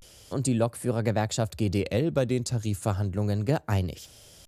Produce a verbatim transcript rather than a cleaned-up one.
und die Lokführergewerkschaft G D L bei den Tarifverhandlungen geeinigt.